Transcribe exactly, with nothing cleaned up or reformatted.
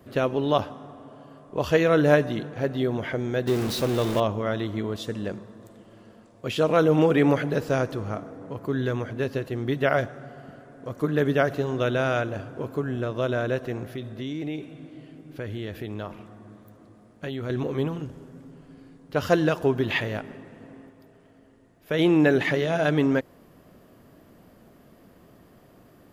كتاب الله، وخير الهدي هدي محمد صلى الله عليه وسلم، وشر الأمور محدثاتها، وكل محدثة بدعة، وكل بدعة ضلالة، وكل ضلالة في الدين فهي في النار. أيها المؤمنون، تخلقوا بالحياء، فإن الحياء من